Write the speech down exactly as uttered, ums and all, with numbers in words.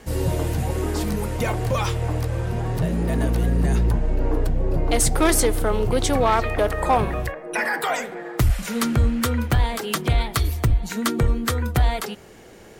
Exclusive from Gucci Warp dot com. Zoom boom boom party dance. Zoom boom boom party.